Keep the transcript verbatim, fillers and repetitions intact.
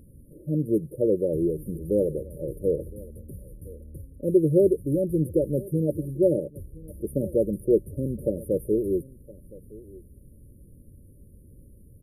hundred color variations available, I was told. Under the hood, the engine's gotten a tune-up as well. The Snapdragon four ten processor is